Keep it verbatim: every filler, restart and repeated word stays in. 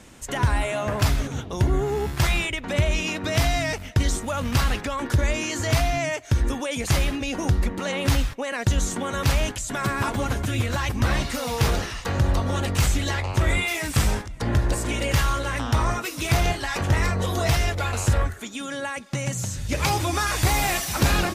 Style, ooh, pretty baby. This world might have gone crazy. The way you save me, who could blame me? When I just wanna make you smile. I wanna do you like Michael, I wanna kiss you like Prince. Let's get it on like Marvin Gaye, like Hathaway. Write a song for you like this. You're over my head, I'm out of